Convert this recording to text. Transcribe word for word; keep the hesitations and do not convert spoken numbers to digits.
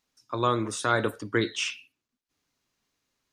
along the side of the bridge.